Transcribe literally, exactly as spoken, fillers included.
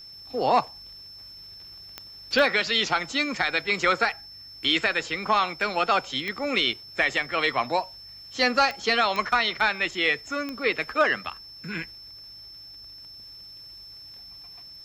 嚯，这可是一场精彩的冰球赛，比赛的情况等我到体育宫里再向各位广播。现在先让我们看一看那些尊贵的客人吧。嗯